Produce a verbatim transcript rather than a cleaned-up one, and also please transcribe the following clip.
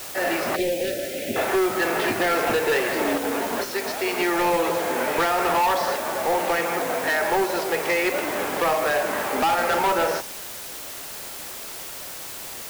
Proved in two thousand eight. A sixteen-year-old brown horse owned by uh, Moses McCabe from uh, Ballinamuddas.